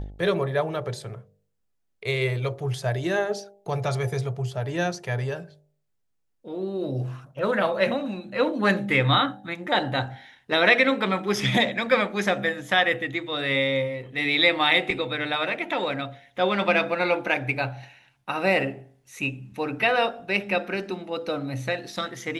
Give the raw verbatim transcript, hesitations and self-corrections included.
pero morirá una persona. Eh, ¿lo pulsarías? ¿Cuántas veces lo pulsarías? ¿Qué harías? Uh, es una- es un, es un buen tema, me encanta. La verdad que nunca me puse, nunca me puse a pensar este tipo de, de dilema ético, pero la verdad que está bueno, está bueno para ponerlo en práctica. A ver, si por cada vez que aprieto un botón me sale, son- sería